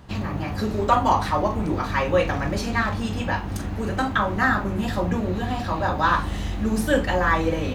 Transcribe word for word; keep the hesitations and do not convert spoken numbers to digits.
แค่นั้นไงคือกูต้องบอกเขาว่ากูอยู่กับใครเว้ยแต่มันไม่ใช่หน้าที่ที่แบบกูจะต้องเอาหน้ามึงให้เขาดูเพื่อให้เขาแบบว่ารู้สึกอะไรเลย